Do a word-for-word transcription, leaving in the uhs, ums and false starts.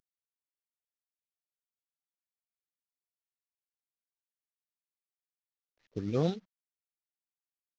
كلهم.